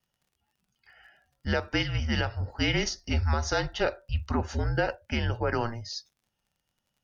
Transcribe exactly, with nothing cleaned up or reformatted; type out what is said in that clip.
La pelvis de las mujeres es más ancha y profunda que en los varones.